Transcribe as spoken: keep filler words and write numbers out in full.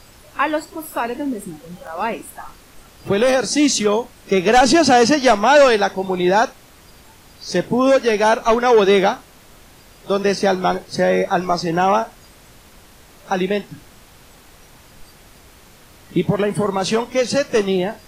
a los postales donde se encontraba esta. Fue el ejercicio que gracias a ese llamado de la comunidad se pudo llegar a una bodega donde se, alma, se almacenaba alimento. Y por la información que se tenía,